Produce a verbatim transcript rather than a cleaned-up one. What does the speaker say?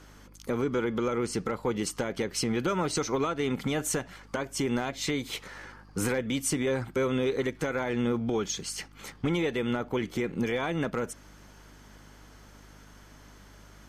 выбары Беларусі праходзяць так, як всім вядома, ўсё ж улада імкнецца так ці іначай зрабіць себе пэўную электаральную большасць. Мы не ведаем, наколькі рэальна працаваць